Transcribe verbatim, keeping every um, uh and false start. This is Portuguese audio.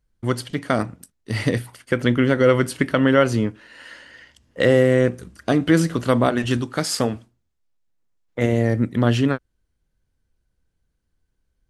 Vou te explicar. Fica tranquilo que agora eu vou te explicar melhorzinho. É, a empresa que eu trabalho é de educação. É, imagina